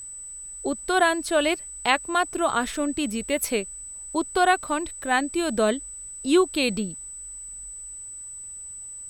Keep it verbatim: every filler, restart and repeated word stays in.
উত্তরাঞ্চলের একমাত্র আসনটি জিতেছে উত্তরাখণ্ড ক্রান্তীয় দল ইউ কে ডি।